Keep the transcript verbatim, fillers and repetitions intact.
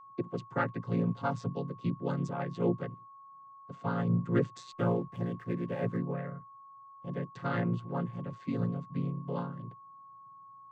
It was practically impossible to keep one's eyes open. The fine drift snow penetrated everywhere, and at times one had a feeling of being blind.